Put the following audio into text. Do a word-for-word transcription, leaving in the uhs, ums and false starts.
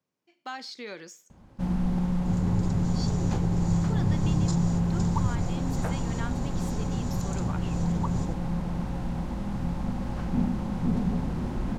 Başlıyoruz. Şimdi burada benim dört tane size yöneltmek istediğim soru var.